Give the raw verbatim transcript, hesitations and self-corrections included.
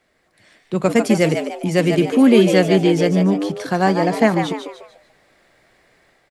Donc, en fait, ils avaient, ils avaient des poules et ils avaient des animaux qui travaillent à la ferme.